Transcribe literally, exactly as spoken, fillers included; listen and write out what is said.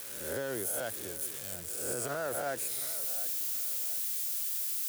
very effective. And as a matter of fact,